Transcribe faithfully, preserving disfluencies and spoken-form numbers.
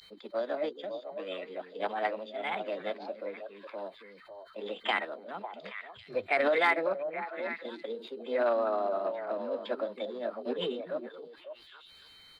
y que todos los hechos eh, los giramos a la comisionada y que ayer se fue hizo el descargo, ¿no? Descargo largo, en principio con mucho contenido jurídico,